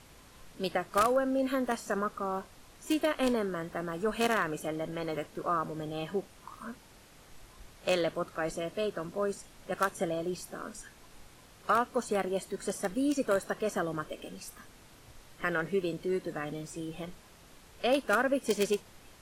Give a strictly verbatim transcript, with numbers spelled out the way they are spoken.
Mitä kauemmin hän tässä makaa, sitä enemmän tämä jo heräämiselle menetetty aamu menee hukkaan. Elle potkaisee peiton pois ja katselee listaansa. Aakkosjärjestyksessä viisitoista kesälomatekemistä. Hän on hyvin tyytyväinen siihen. Ei tarvitsisi sit...